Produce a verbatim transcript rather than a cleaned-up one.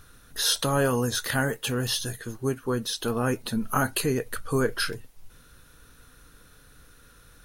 Style is characteristic of Woodward's delight in archaic poetry.